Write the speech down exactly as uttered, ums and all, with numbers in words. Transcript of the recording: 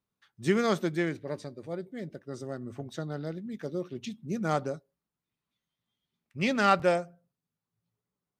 девяносто девять процентов аритмии, так называемые функциональные аритмии, которых лечить не надо. Не надо.